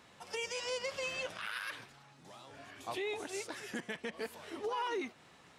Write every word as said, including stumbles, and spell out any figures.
Of course. Why?